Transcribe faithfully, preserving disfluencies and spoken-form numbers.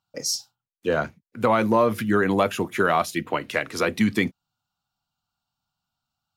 ways. Yeah. Though I love your intellectual curiosity point, Kent, because I do think